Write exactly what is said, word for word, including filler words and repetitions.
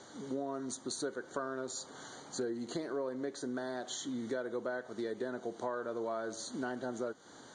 one specific furnace, so you can't really mix and match. You got to go back with the identical part, otherwise nine times out of